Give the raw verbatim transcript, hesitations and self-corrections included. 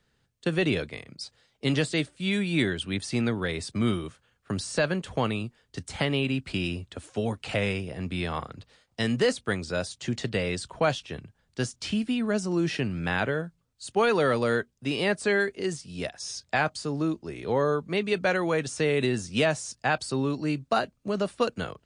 to video games. In just a few years, we've seen the race move from seven twenty to ten eighty p to four K and beyond. And this brings us to today's question. Does T V resolution matter? Spoiler alert, the answer is yes, absolutely. Or maybe a better way to say it is yes, absolutely, but with a footnote.